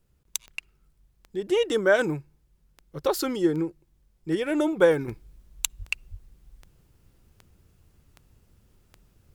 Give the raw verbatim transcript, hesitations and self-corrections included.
Ne din de Manu. Ɔtɔ so mmienu. Ne yerenom baanu.